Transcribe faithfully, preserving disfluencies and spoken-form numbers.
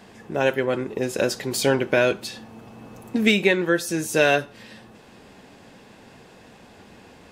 Not everyone is as concerned about vegan versus uh,